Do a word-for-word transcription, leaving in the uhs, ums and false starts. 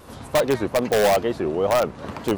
分幾時分佈啊？幾時會可能轉